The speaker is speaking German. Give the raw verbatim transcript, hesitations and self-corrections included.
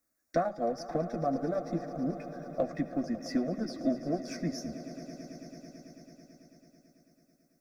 Daraus konnte man relativ gut auf die Position des U-Boots schließen.